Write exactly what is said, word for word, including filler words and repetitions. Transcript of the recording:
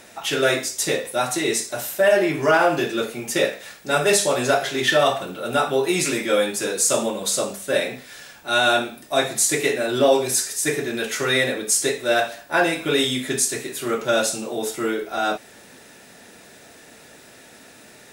Spatulate tip. That is a fairly rounded looking tip. Now this one is actually sharpened, and that will easily go into someone or something. Um, I could stick it in a log, stick it in a tree and it would stick there, and equally you could stick it through a person or through uh,